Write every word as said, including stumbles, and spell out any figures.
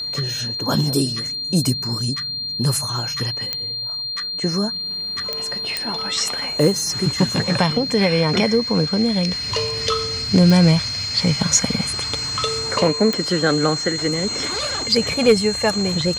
que je dois me dire idée pourrie, naufrage de la peur. Tu vois ? Est-ce que tu veux enregistrer ? Est-ce que tu veux ? Par contre, j'avais un cadeau pour mes premières règles. De ma mère. J'avais fait un saut élastique. Tu te rends compte que tu viens de lancer le générique ? J'écris les yeux fermés. J'écris